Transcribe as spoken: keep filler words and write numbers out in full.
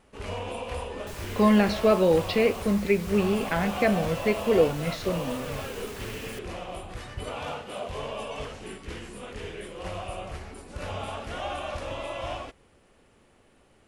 Con la sua voce contribuì anche a molte colonne sonore.